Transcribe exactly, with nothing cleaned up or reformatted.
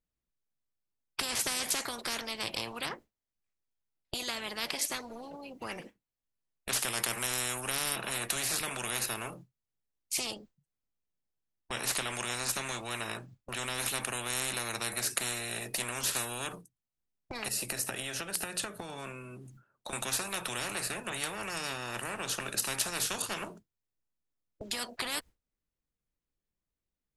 que está hecha con carne de Eura y la verdad que está muy buena. Es que la carne de Eura, eh, tú dices la hamburguesa, ¿no? Sí, Pues es que la hamburguesa está muy buena, ¿eh? Yo una vez la probé y la verdad que es que tiene un sabor que mm, sí que está. Y eso que está hecha con, con cosas naturales, ¿eh? No lleva nada raro, solo- está hecha de soja, ¿no? yo creo